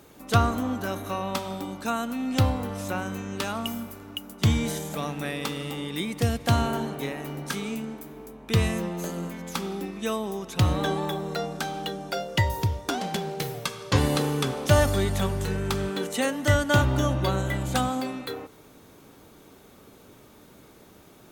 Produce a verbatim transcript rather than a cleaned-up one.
长得好看又善良，一双美丽的大眼睛，辫子粗又长。在回城之前的那个晚上，